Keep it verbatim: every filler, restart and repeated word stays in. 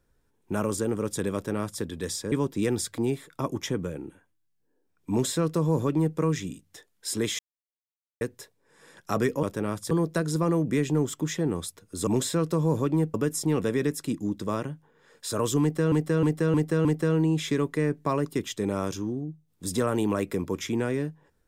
Narozen v roce devatenáct set deset, život jen z knih a učeben. Musel toho hodně prožít, slyšet, aby o devatenáct set takzvanou běžnou zkušenost, musel toho hodně obecnil ve vědecký útvar, srozumitelný široké paletě čtenářů, vzdělaným laikem počínaje,